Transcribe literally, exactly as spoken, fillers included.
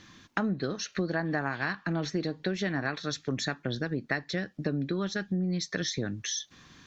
Ambdós podran delegar en els directors generals responsables d'habitatge d'ambdues administracions.